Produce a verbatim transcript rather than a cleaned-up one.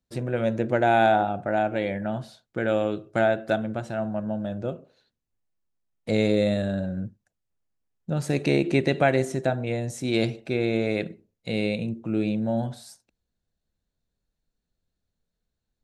simplemente para, para reírnos, pero para también pasar un buen momento. Eh, no sé, ¿qué, qué te parece también si es que eh, incluimos